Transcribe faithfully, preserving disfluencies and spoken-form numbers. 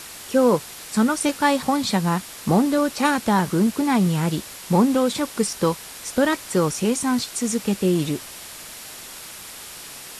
今日、その世界本社がモンローチャーター軍区内にあり、モンローショックスとストラッツを生産し続けている。